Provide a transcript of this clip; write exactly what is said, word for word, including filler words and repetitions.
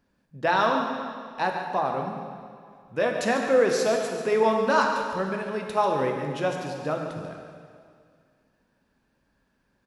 Down at the bottom, their temper is such that they will not permanently tolerate injustice done to them.